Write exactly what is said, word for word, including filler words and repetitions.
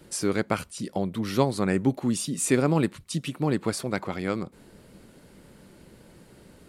se répartit en douze genres, vous en avez beaucoup ici. C'est vraiment les, typiquement les poissons d'aquarium.